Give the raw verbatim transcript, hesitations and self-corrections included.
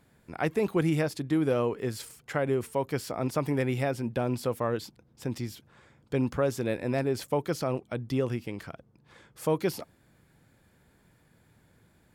I think what he has to do, though, is f- try to focus on something that he hasn't done so far s- since he's been president, and that is focus on a deal he can cut. Focus